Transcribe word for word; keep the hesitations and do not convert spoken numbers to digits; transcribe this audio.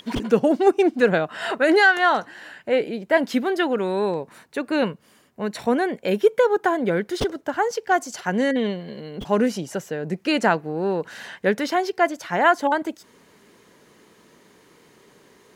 너무 힘들어요. 왜냐하면 일단 기본적으로 조금 어, 저는 아기 때부터 한 열두 시부터 한 시까지 자는 버릇이 있었어요. 늦게 자고 열두 시, 한 시까지 자야 저한테 기...